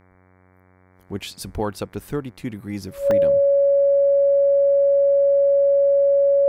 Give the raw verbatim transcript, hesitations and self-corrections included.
which supports up to thirty-two degrees of freedom.